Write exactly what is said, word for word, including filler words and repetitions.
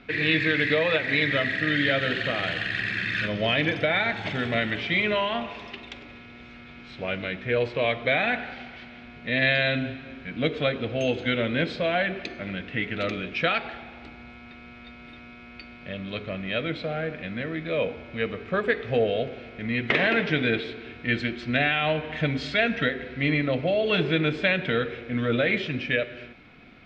Getting easier to go, that means I'm through the other side. I'm going to wind it back, turn my machine off, slide my tailstock back, and it looks like the hole is good on this side. I'm going to take it out of the chuck and look on the other side, and there we go. We have a perfect hole, and the advantage of this is it's now concentric, meaning the hole is in the center in relationship